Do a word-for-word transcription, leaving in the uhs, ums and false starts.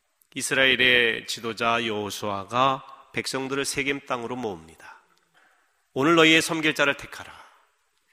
이스라엘의 지도자 여호수아가 백성들을 세겜 땅으로 모읍니다. 오늘 너희의 섬길 자를 택하라.